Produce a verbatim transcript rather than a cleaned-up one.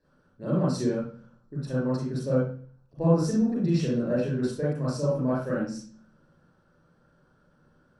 No, monsieur, returned Monte Cristo, upon the simple condition that they should respect myself and my friends.